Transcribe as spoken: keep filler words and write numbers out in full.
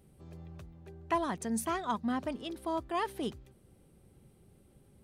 ตลอดจนสร้างออกมาเป็นอินโฟกราฟิก